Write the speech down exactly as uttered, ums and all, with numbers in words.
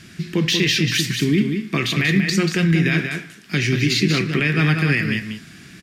pot ser substituït pels mèrits del candidat a judici del ple de l'Acadèmia.